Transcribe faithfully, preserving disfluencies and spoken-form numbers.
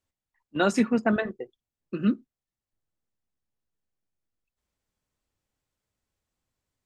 No, sí, justamente. Ujú.